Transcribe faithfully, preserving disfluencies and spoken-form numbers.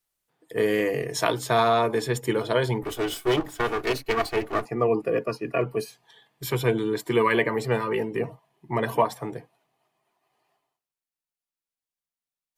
eh, salsa de ese estilo, ¿sabes? Incluso el swing, ¿sabes lo que es? Que vas ahí como haciendo volteretas y tal, pues eso es el estilo de baile que a mí se me da bien, tío. Manejo bastante.